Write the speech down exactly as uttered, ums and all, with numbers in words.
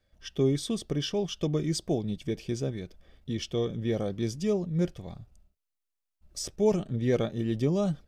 что Иисус пришел, чтобы исполнить Ветхий Завет, и что вера без дел мертва. Спор «вера или дела»